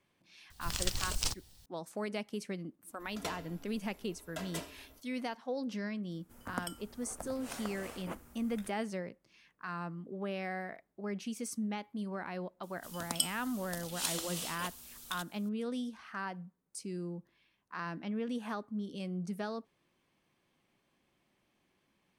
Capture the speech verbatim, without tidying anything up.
uh, for the past, well, four decades for, for my dad and three decades for me. Through that whole journey, um, it was still here in, in the desert, um, where where Jesus met me where I where where I am, where where I was at, um, and really had to, um, and really helped me in develop.